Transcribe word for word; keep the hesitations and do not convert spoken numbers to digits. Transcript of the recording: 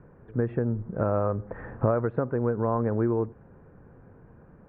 mission. Um, however, something went wrong, and we will